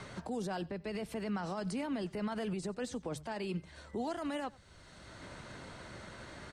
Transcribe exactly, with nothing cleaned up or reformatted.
Acusa el P P de fer demagògia amb el tema del visor pressupostari. Hugo Romero